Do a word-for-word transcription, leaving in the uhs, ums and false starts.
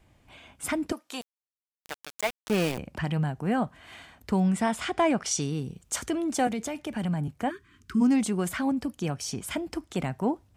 산토끼 짧게 발음하고요. 동사 사다 역시 첫 음절을 짧게 발음하니까 돈을 주고 사온 토끼 역시 산토끼라고